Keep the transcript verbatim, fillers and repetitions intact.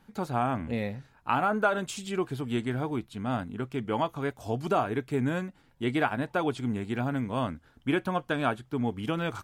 캐릭터상 예. 안 한다는 취지로 계속 얘기를 하고 있지만 이렇게 명확하게 거부다 이렇게는 얘기를 안 했다고 지금 얘기를 하는 건 미래통합당이 아직도 뭐 밀원을